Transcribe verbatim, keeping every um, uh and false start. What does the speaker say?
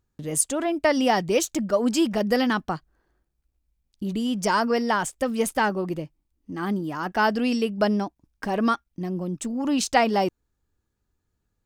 ರೆಸ್ಟೋರೆಂಟಲ್ಲಿ ಅದೆಷ್ಟ್ ಗೌಜಿ ಗದ್ದಲನಪ! ಇಡೀ ಜಾಗವೆಲ್ಲ ಅಸ್ತವ್ಯಸ್ತ ಆಗೋಗಿದೆ. ನಾನ್ ಯಾಕಾದ್ರೂ ಇಲ್ಲಿಗ್ ಬಂದ್ನೋ, ಕರ್ಮ, ನಂಗೊಂಚೂರೂ ಇಷ್ಟ ಇಲ್ಲ ಇದು.